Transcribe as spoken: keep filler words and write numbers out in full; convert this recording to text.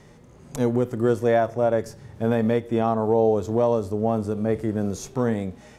with the Grizzly Athletics, and they make the honor roll as well as the ones that make it in the spring.